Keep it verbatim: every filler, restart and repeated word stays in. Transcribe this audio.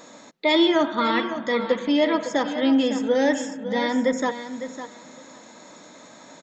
Tell your heart that the fear of suffering is worse than the suffering.